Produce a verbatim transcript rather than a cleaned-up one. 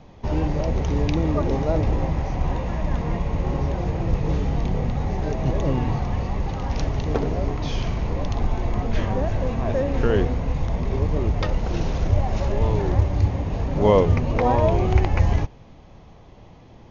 That's crazy. Whoa. Whoa.